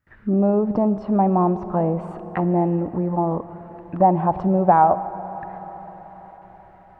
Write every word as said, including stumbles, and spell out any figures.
moved into my mom's place, and then we will then have to move out